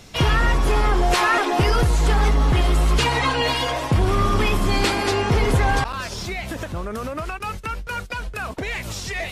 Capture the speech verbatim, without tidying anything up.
Ah, shit! No, no, no, no, no, no, no, no, no, no, no! Bitch, shit!